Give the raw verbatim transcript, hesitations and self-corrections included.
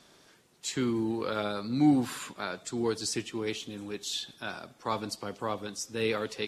to uh, move uh, towards a situation in which, uh, province by province, they are taking